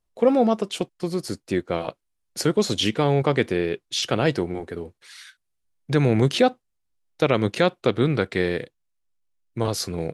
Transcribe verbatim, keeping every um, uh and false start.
これもまたちょっとずつっていうか、それこそ時間をかけてしかないと思うけど、でも向き合ったら向き合った分だけ、まあその、